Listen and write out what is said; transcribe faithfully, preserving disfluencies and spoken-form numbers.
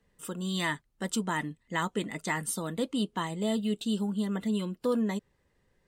โฟเนียปัจจุบันลาวเป็นอาจารย์สอนได้ปีปลายแล้วอยู่ที่โรงเรียนมัธยมต้นใน